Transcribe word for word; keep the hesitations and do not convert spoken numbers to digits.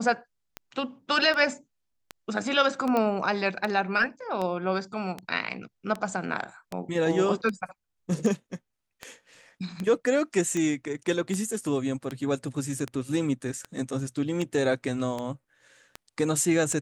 O sea, ¿tú, tú le ves, o sea, sí lo ves como aler- alarmante o lo ves como, ay, no, no pasa nada? O, Mira, o, o yo, estoy yo creo que sí, que, que lo que hiciste estuvo bien, porque igual tú pusiste tus límites. Entonces tu límite era que no, que no sigas